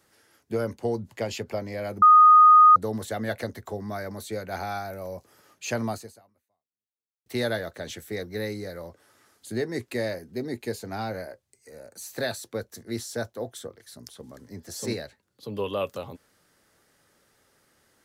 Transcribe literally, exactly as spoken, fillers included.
Du har en podd kanske planerad. De måste säga, men jag kan inte komma, jag måste göra det här. Och känner man sig samma. Jag kanske fel grejer. Och, så det är mycket, det är mycket sån här stress på ett visst sätt också. Liksom, som man inte som, ser. Som då lär ta hand.